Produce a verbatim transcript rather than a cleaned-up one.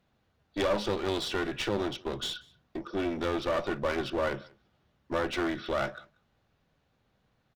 He also illustrated children's books, including those authored by his wife, Marjorie Flack.